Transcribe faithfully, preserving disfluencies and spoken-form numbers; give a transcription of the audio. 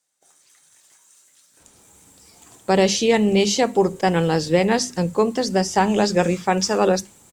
Pareixien néixer portant en les venes, en comptes de sang, l'esgarrifança de l'estranyesa.